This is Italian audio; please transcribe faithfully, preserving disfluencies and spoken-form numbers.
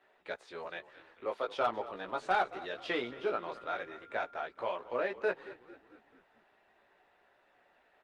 Lo facciamo con Emma Sarti di Achange, la nostra area dedicata al corporate.